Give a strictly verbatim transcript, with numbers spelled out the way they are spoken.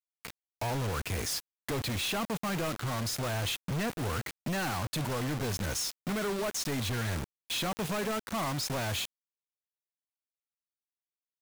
all lowercase. Go to shopify.com slash network now to grow your business, no matter what stage you're in. Shopify.com slash